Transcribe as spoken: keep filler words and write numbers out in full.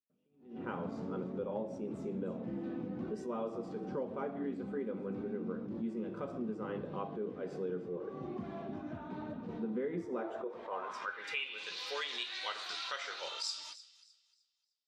In-house on a Vidal C N C mill. This allows us to control five degrees of freedom when maneuvering, using a custom-designed opto-isolator board. The various electrical components are contained within four unique waterproof pressure holes.